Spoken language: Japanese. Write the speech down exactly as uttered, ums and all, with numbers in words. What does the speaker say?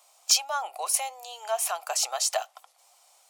いちまんごせんにんが参加しました。